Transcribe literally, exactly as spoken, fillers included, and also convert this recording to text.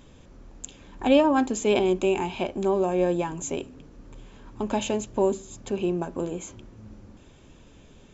I didn't want to say anything I had no lawyer, Yang said on questions posed to him by police